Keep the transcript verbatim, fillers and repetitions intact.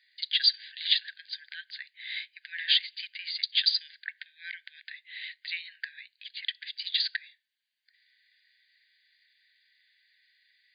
часов личных консультаций и более шести тысяч часов групповой работы, тренинговой и терапевтической.